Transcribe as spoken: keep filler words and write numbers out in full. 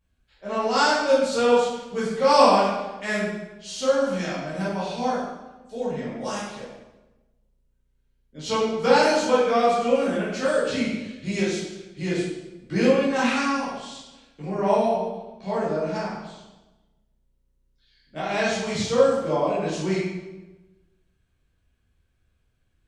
and align themselves with God and serve Him and have a heart for Him, like Him. And so that is what God's doing in a church. He, he, is, he is building a house, and we're all part of that house. Now, as we serve God and as we